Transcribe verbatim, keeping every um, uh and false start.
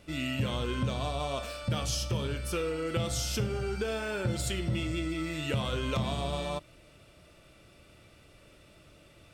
Yalla, das Stolze, das Schöne, Simi, Yalla.